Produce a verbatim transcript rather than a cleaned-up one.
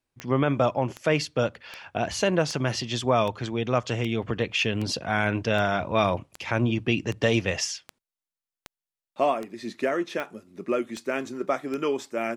Remember, on Facebook, uh, send us a message as well, because we'd love to hear your predictions. And, uh, well, can you beat the Davis? Hi, this is Gary Chapman, the bloke who stands in the back of the North Stand